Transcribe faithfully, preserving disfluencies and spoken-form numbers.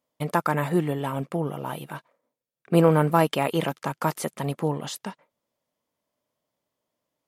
Takana hyllyllä on pullolaiva. Minun on vaikea irrottaa katsettani pullosta.